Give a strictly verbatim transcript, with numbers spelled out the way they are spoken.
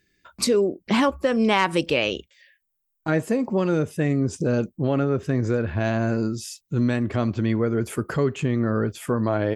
to help them navigate? I think one of the things that one of the things that has the men come to me, whether it's for coaching or it's for my